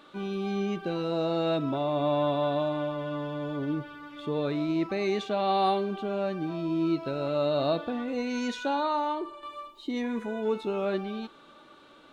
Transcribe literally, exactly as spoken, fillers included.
你的梦，所以悲伤着你的悲伤，幸福着你。